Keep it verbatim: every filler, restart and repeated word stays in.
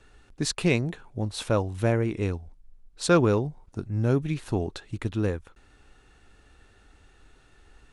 This king once fell very ill, so ill that nobody thought he could live.